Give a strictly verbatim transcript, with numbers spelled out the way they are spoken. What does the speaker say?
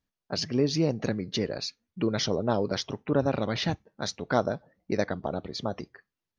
Església entre mitgeres, d'una sola nau d'estructura de rebaixat, estucada i de campanar prismàtic.